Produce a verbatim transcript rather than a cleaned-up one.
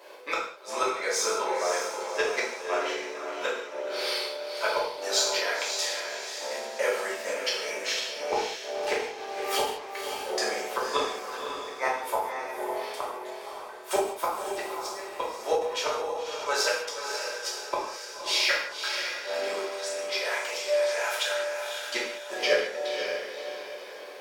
Zlepně se to najednou. I got this jacket and everything changed. To me for was it? Sure. I knew it was the jacket he was after. Get the jacket.